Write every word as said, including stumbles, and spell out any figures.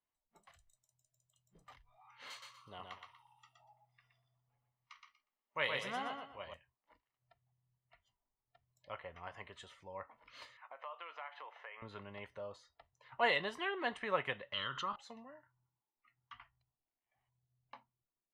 No. no. Wait, Wait isn't, isn't that? Wait. Okay, no, I think it's just floor. I thought there was actual things underneath those. Wait, and isn't there meant to be like an airdrop somewhere?